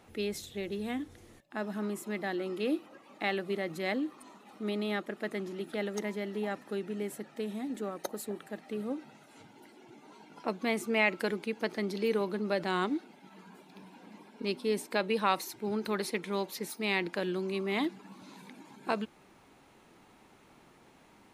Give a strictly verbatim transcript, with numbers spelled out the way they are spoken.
Paste ready है। अब हम इसमें डालेंगे एलोवेरा जेल। मैंने यहाँ पर पतंजलि की एलोवेरा जेल ली, आप कोई भी ले सकते हैं जो आपको सूट करती हो। अब मैं इसमें ऐड करूँगी पतंजलि रोगन बादाम। देखिए इसका भी हाफ स्पून थोड़े से ड्रॉप्स इसमें ऐड कर लूँगी मैं। अब